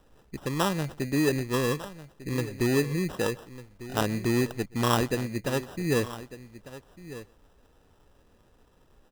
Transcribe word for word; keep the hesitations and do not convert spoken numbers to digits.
If a man has to do any work, he must do it himself, and do it with might and without fear.